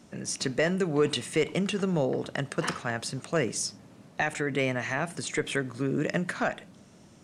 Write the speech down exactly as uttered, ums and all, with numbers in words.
It's to bend the wood to fit into the mold and put the clamps in place. After a day and a half, the strips are glued and cut.